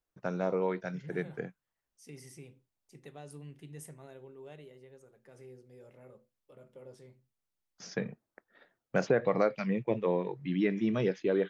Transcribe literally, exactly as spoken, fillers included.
tan largo y tan diferente. Sí, sí, sí. Si te vas un fin de semana a algún lugar y ya llegas a la casa y es medio raro. Ahora peor así. Sí. Me hace acordar también cuando vivía en Lima y hacía viajes